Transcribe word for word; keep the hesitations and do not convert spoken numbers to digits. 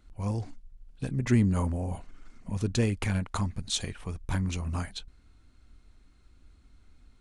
Well, let me dream no more, or the day cannot compensate for the pangs of night.